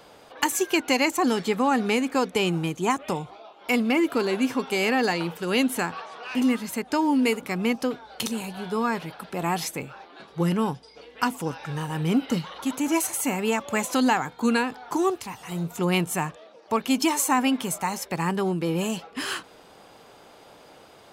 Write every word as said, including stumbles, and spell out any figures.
Así que Teresa lo llevó al médico de inmediato. El médico le dijo que era la influenza y le recetó un medicamento que le ayudó a recuperarse. Bueno, afortunadamente, que Teresa se había puesto la vacuna contra la influenza, porque ya saben que está esperando un bebé.